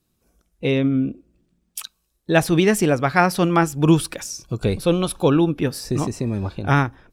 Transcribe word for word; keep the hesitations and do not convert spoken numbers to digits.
Eh, las subidas y las bajadas son más bruscas. Okay. Son unos columpios, Sí, ¿no? sí, sí, me imagino. Ah,